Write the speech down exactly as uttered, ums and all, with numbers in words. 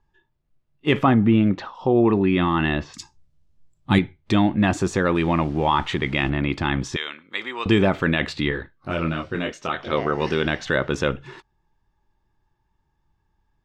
if I'm being totally honest, I don't necessarily want to watch it again anytime soon. Maybe we'll do that for next year. I don't know. For next October, we'll do an extra episode.